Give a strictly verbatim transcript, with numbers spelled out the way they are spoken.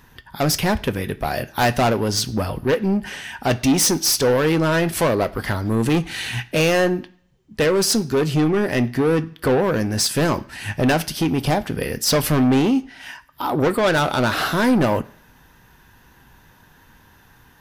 I was captivated by it. I thought it was well written, a decent storyline for a Leprechaun movie, and there was some good humor and good gore in this film, enough to keep me captivated. So for me, uh, we're going out on a high note.